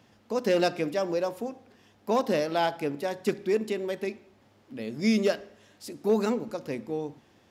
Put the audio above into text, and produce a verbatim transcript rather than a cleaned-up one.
có thể là kiểm tra mười lăm phút, có thể là kiểm tra trực tuyến trên máy tính để ghi nhận sự cố gắng của các thầy cô.